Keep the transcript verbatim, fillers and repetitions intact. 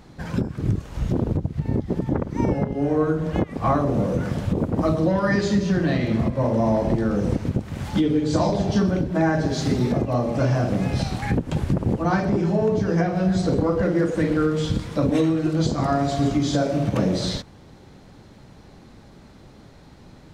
O Lord, our Lord, how glorious is your name above all the earth. You have exalted your majesty above the heavens. When I behold your heavens, the work of your fingers, the moon and the stars which you set in place,